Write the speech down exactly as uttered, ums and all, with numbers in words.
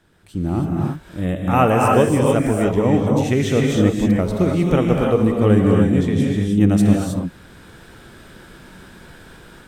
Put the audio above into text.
kina, ale zgodnie z zapowiedzią dzisiejszy odcinek podcastu i prawdopodobnie kolejny również, jeśli nie nastąpi